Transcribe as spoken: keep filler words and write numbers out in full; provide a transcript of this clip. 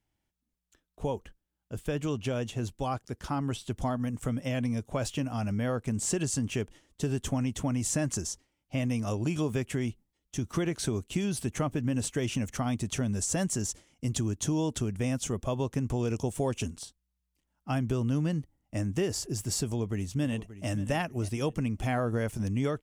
Quote, a federal judge has blocked the Commerce Department from adding a question on American citizenship to the twenty twenty census, handing a legal victory to critics who accuse the Trump administration of trying to turn the census into a tool to advance Republican political fortunes. I'm Bill Newman, and this is the Civil Liberties Minute, and that was the opening paragraph in the New York